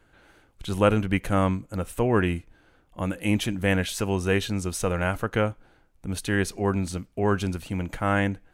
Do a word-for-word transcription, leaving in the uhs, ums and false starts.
which has led him to become an authority on the ancient vanished civilizations of southern Africa, the mysterious origins of, origins of humankind,